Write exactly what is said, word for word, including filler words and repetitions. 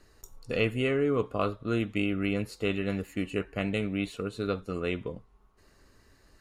The aviary will possibly be reinstated in the future pending resources of the label.